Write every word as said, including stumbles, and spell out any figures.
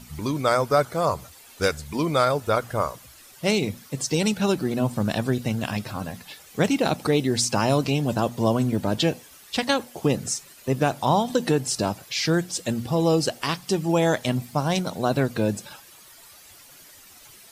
Blue Nile dot com. That's Blue Nile dot com. Hey, it's Danny Pellegrino from Everything Iconic. Ready to upgrade your style game without blowing your budget? Check out Quince. They've got all the good stuff, shirts and polos, activewear, and fine leather goods,